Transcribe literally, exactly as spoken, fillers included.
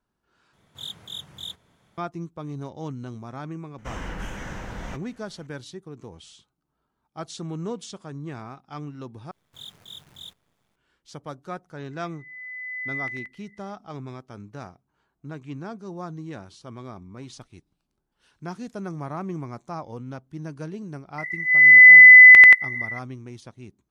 Ating Panginoon ng maraming mga bagay. Ang wika sa versikulo dos, at sumunod sa Kanya ang lubha, sapagkat kanilang nangakikita ang mga tanda na ginagawa niya sa mga may sakit. Nakita ng maraming mga tao na pinagaling ng ating Panginoon ang maraming may sakit.